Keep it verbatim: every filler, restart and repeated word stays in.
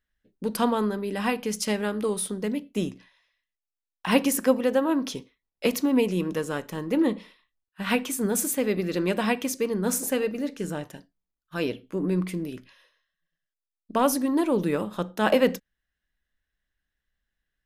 Bu tam anlamıyla herkes çevremde olsun demek değil. Herkesi kabul edemem ki. Etmemeliyim de zaten, değil mi? Herkesi nasıl sevebilirim ya da herkes beni nasıl sevebilir ki zaten? Hayır, bu mümkün değil. Bazı günler oluyor. Hatta evet,